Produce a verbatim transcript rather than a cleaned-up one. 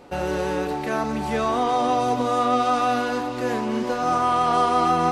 Tercam io